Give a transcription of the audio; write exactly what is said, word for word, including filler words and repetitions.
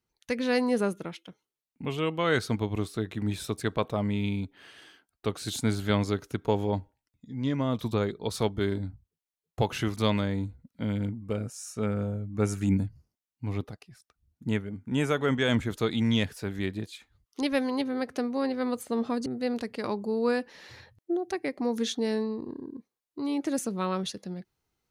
Także nie zazdroszczę. Może oboje są po prostu jakimiś socjopatami, toksyczny związek typowo. Nie ma tutaj osoby pokrzywdzonej bez, bez winy. Może tak jest. Nie wiem. Nie zagłębiałem się w to i nie chcę wiedzieć. Nie wiem, nie wiem jak tam było, nie wiem o co tam chodzi. Wiem takie ogóły. No tak jak mówisz, nie, nie interesowałam się tym. Jak...